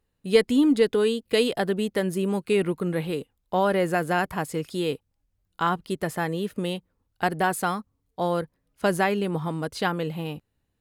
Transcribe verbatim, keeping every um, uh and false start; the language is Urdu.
یتیم جتوئی کئی ادبی تنظیموں کے رکن رہے اور اعزازات حاصل کیے آپ کی تصانیف میں ارداساں اور فضائل محمد شامل ہیں ۔